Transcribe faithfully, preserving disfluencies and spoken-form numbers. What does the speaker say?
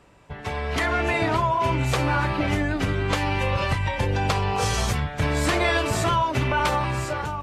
Carry me home just like you.